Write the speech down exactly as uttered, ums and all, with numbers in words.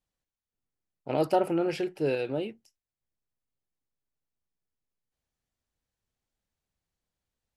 انا قصدي تعرف ان انا شلت ميت.